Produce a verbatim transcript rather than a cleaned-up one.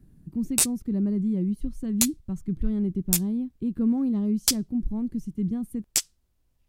les conséquences que la maladie a eues sur sa vie, parce que plus rien n'était pareil, et comment il a réussi à comprendre que c'était bien cette